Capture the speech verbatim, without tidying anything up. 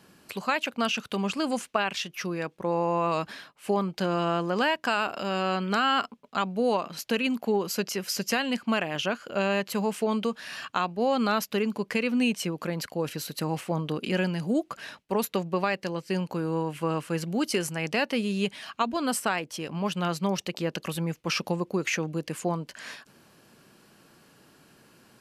слухачок наших, хто, можливо, вперше чує про фонд Лелека, на або сторінку в соціальних мережах цього фонду, або на сторінку керівниці Українського офісу цього фонду Ірини Гук. Просто вбивайте латинкою в Фейсбуці, знайдете її, або на сайті. Можна, знову ж таки, я так розумію, в пошуковику, якщо вбити фонд